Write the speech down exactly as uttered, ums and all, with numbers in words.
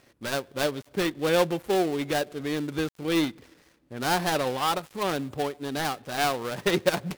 That, that was picked well before we got to the end of this week. And I had a lot of fun pointing it out to Al Ray, I